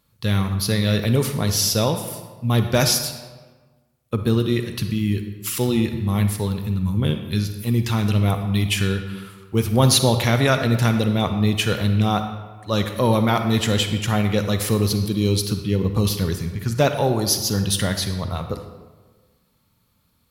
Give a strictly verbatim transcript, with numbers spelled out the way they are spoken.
down. I'm saying I, I know for myself, my best ability to be fully mindful in, in the moment is anytime that I'm out in nature, with one small caveat, anytime that I'm out in nature and not like, oh, I'm out in nature, I should be trying to get like photos and videos to be able to post and everything, because that always sits there and distracts you and whatnot. But